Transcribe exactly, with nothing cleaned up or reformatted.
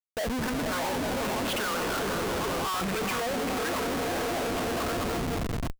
Australia on the